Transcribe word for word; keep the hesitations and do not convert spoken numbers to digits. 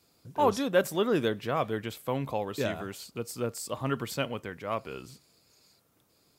Oh, was... dude, that's literally their job. They're just phone call receivers. Yeah. That's that's one hundred percent what their job is.